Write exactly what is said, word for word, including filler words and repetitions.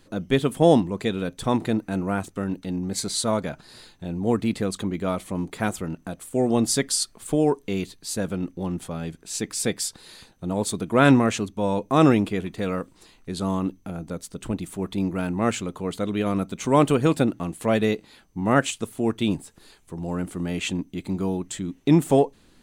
a bit of home located at Tompkin and Rathburn in Mississauga. And more details can be got from Catherine at four one six, four eight seven, one five six six. And also the Grand Marshal's Ball honouring Katie Taylor is on, uh, that's the twenty fourteen Grand Marshal, of course. That'll be on at the Toronto Hilton on Friday, March the fourteenth. For more information, you can go to info